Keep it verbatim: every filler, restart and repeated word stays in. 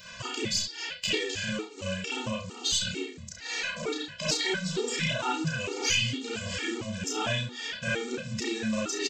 gibst, geht für Leute. Und es können so viele andere verschiedene Verfügungen sein, die man sich